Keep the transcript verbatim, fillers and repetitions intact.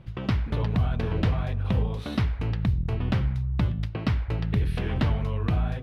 Don't mind the white horse if you're gonna ride.